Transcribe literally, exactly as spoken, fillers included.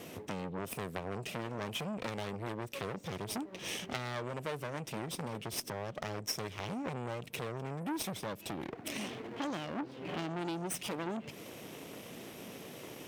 the Whistler Volunteer Luncheon, and I'm here with Carol Patterson, uh, one of our volunteers, and I just thought I'd say hi and let Carolyn introduce herself to you. Hello, uh, my name is Carolyn